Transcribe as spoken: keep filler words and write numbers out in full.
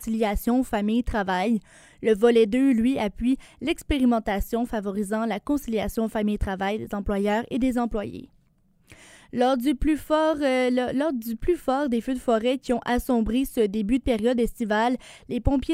conciliation famille-travail. Le volet deux, lui, appuie l'expérimentation favorisant la conciliation famille-travail des employeurs et des employés. Lors du plus fort, euh, le, lors du plus fort des feux de forêt qui ont assombri ce début de période estivale, les pompiers